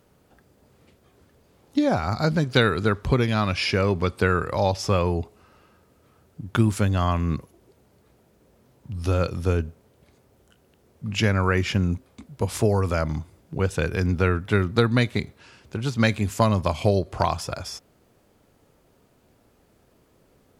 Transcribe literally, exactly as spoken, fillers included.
Yeah, I think they're they're putting on a show, but they're also goofing on the the generation before them with it, and they're they're they're making they're just making fun of the whole process.